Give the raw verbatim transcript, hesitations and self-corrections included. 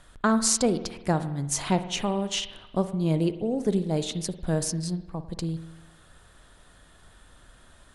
Our state governments have charge of nearly all the relations of persons and property.